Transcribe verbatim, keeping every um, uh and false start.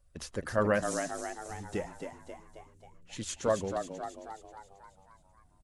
It's the caress of death. She struggled.